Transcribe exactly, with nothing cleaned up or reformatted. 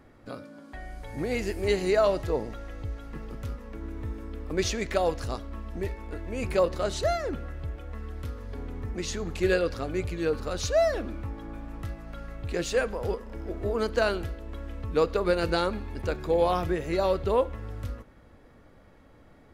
מי, מי יחיה אותו? מישהו יקע אותך. מי, מי יקע אותך? השם. מישהו קילל אותך. מי קילל אותך? השם. כי השם, הוא, הוא נתן לאותו בן אדם את הכוח ויחיה אותו.